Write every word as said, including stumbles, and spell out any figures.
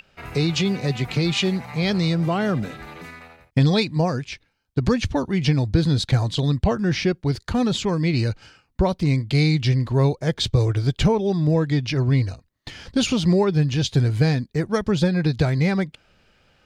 aging, education, and the environment. In late March, the Bridgeport Regional Business Council, in partnership with Connoisseur Media, brought the Engage and Grow Expo to the Total Mortgage Arena. This was more than just an event. It represented a dynamic